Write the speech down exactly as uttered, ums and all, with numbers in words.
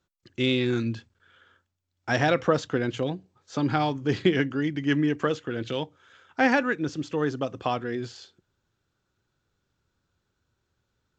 and I had a press credential. Somehow they agreed to give me a press credential. I had written some stories about the Padres